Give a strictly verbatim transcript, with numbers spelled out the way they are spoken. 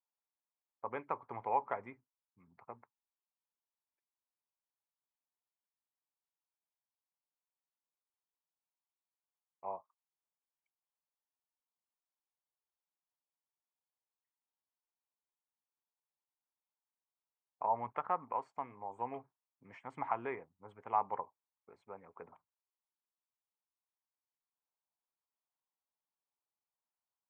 طب أنت كنت متوقع دي من المنتخب؟ آه. هو منتخب أصلًا معظمه مش ناس محلية، ناس بتلعب برّه، في إسبانيا وكده.